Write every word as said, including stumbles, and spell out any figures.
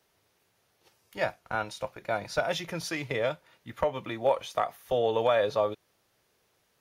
yeah, and stop it going. So as you can see here, you probably watched that fall away as I was